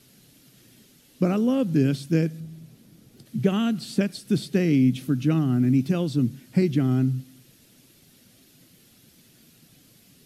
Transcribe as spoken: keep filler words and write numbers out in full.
But I love this, that God sets the stage for John, and he tells him, hey, John,